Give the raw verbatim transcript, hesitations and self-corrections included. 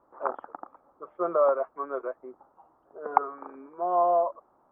بسم الله الرحمن الرحیم. ما